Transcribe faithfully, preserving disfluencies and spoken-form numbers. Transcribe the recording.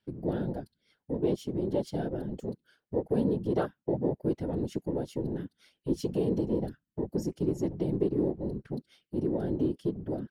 eggwanga oba ekibinja ky'abantu okwenyigira oba okwetaba mu kikolwa kyonna ekigenderera okuzikiriza eddembe ly'obuntu eriwandiikiddwa